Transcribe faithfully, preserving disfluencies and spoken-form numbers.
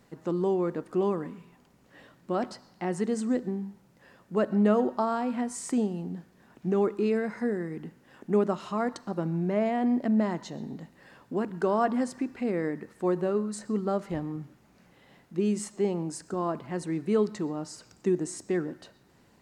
the Lord of glory. But as it is written, what no eye has seen, nor ear heard, nor the heart of a man imagined, what God has prepared for those who love him. These things God has revealed to us through the Spirit.